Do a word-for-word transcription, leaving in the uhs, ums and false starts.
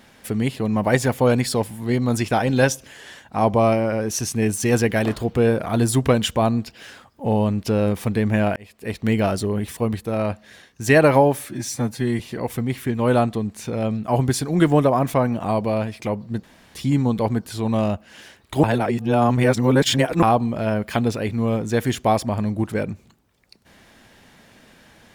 für mich. Und man weiß ja vorher nicht so, auf wen man sich da einlässt. Aber es ist eine sehr, sehr geile Truppe. Alle super entspannt. Und äh, von dem her echt, echt mega. Also ich freue mich da sehr darauf. Ist natürlich auch für mich viel Neuland und ähm, auch ein bisschen ungewohnt am Anfang. Aber ich glaube, mit Team und auch mit so einer Gruppe am Herzen haben, äh, kann das eigentlich nur sehr viel Spaß machen und gut werden.